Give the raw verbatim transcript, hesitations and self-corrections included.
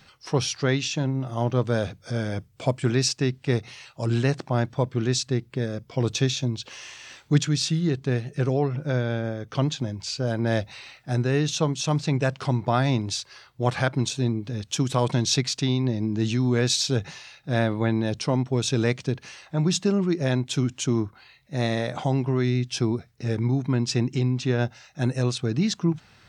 frustration, out of a, a populistic uh, or led by populistic uh, politicians, which we see at uh, at all uh, continents, and uh, and there is some something that combines what happens in uh, two thousand sixteen in the U S uh, uh, when uh, Trump was elected, and we still re- and to to uh, Hungary, to uh, movements in India and elsewhere. These groups